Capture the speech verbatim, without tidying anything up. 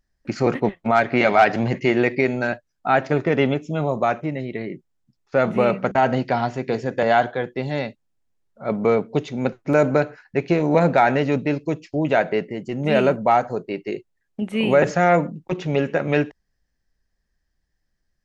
किशोर कुमार की आवाज में थी, लेकिन आजकल के रिमिक्स में वो बात ही नहीं रही। सब जी। पता नहीं कहाँ से कैसे तैयार करते हैं। अब कुछ मतलब, देखिए वह गाने जो दिल को छू जाते थे, जिनमें जी। अलग बात होती थी, जी। वैसा कुछ मिलता मिलता